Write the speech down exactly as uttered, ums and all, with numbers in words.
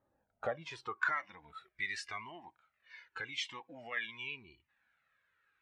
количество кадровых перестановок, количество увольнений